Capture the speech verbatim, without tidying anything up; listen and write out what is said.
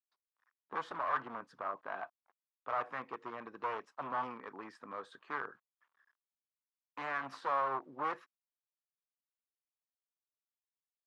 There's some arguments about that, but I think at the end of the day, it's among at least the most secure. And so with